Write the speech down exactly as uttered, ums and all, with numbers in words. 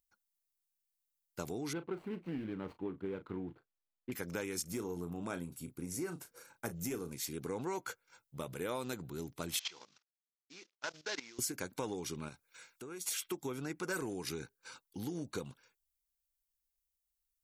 Того уже просветили, насколько я крут. И когда я сделал ему маленький презент, отделанный серебром рог, бобренок был польщен. И отдарился, как положено, то есть штуковиной подороже, луком,